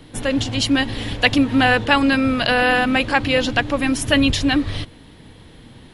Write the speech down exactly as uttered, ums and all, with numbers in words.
Tańczyliśmy w takim pełnym make-upie, że tak powiem, scenicznym.